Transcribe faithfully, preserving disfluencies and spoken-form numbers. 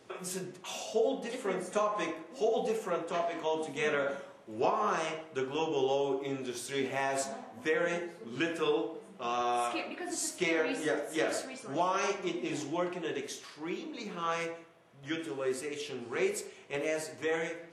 It's a whole different topic, whole different topic altogether, why the global oil industry has very little uh, Scare, because it's scare, yeah, yes, resource. Why it is working at extremely high utilization rates and has very